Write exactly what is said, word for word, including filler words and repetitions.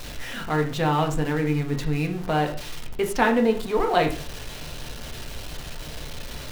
our jobs and everything in between, but it's time to make your life